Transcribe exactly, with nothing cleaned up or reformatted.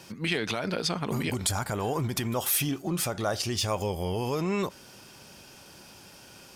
Michael Klein, da ist er. Hallo Michael. Guten Tag, hallo. Und mit dem noch viel unvergleichlicheren